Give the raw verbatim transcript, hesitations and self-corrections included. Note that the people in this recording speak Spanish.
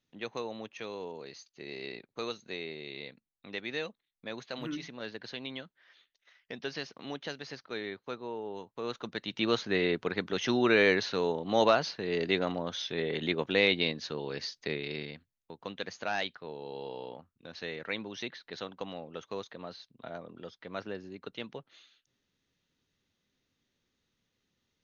Yo juego mucho, este, juegos de, de video. Me gusta Ujú. muchísimo desde que soy niño. Entonces, muchas veces que juego juegos competitivos de, por ejemplo, shooters o MOBAs, eh, digamos, eh, League of Legends o este o Counter-Strike o no sé, Rainbow Six, que son como los juegos que más a los que más les dedico tiempo.